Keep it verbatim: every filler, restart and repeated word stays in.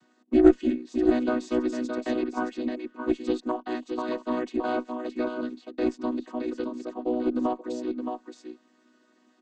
We refuse to lend our services to any party which does not act as the authority of our government based on the common principles of democracy.